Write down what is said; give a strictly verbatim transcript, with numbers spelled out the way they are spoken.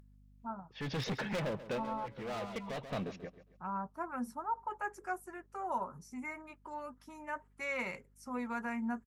集中してくれよって思う時は結構あったんですよ。ああ、多分その子たちからすると、自然にこう気になって、そういう話題になっ